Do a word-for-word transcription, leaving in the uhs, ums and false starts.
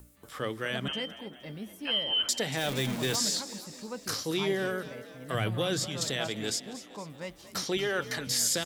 programming used to having this clear, or I was used to having this clear concept